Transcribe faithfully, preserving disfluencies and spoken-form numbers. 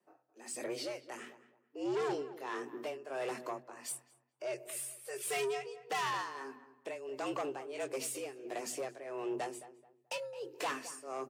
La servilleta, nunca dentro de las copas. Eh, señorita, preguntó un compañero que siempre hacía preguntas. En mi caso,